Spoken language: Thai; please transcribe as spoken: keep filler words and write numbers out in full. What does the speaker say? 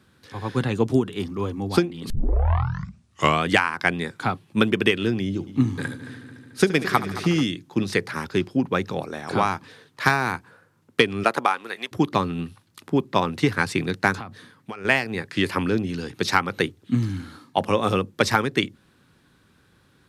เพราะพรรคเพื่อไทยก็พูดเองด้วยเมื่อวานนี้เอ่อหย่ากันเนี่ยมันเป็นประเด็นเรื่องนี้อยู่นะซึ่งเป็นคำที่คุณเศรษฐาเคยพูดไว้ก่อนแล้วว่าถ้าเป็นรัฐบาลเมื่อไหร่นี่พูดตอนพูดตอนที่หาเสียงเลือกตั้งวันแรกเนี่ยคือจะทำเรื่องนี้เลยประชามติออกประชามติ